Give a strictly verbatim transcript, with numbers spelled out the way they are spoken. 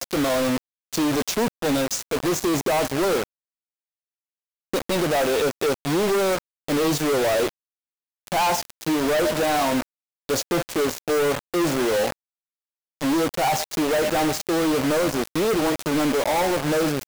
testimony to the truthfulness that this is God's word. Think about it. If, if you were an Israelite tasked to write down the scriptures for Israel, and you were tasked to write down the story of Moses, you would want to remember all of Moses'